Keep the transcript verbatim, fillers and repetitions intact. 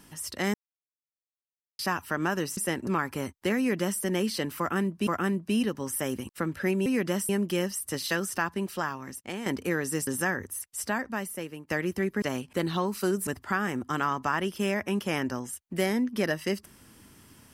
and shop for Mother's Cent Market. They're your destination for, unbe- for unbeatable saving. From premium your destination gifts to show-stopping flowers and irresistible desserts. Start by saving thirty-three percent per day, then Whole Foods with Prime on all body care and candles. Then get a fifty